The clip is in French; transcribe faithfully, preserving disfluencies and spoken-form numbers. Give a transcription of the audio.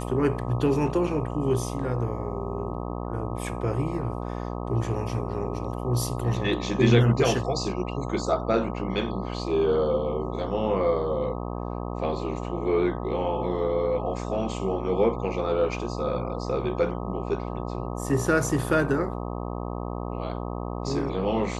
Justement, et puis de temps en temps, j'en trouve aussi là, dans, là sur Paris. euh, donc j'en j'en- j'en- j'en trouve aussi quand j'en J'ai j'ai trouve déjà une un goûté peu en cher. France et je trouve que ça n'a pas du tout le même goût. C'est euh, vraiment. euh, Enfin, je je trouve euh, en, euh, en France ou en Europe, quand j'en avais acheté, ça, ça avait pas de goût en fait, limite. C'est ça, c'est fade, hein? Ouais. C'est Mm. vraiment, je